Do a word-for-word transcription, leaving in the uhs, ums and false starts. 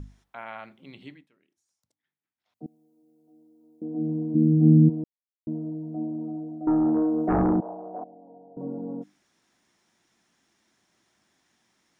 and inhibitories.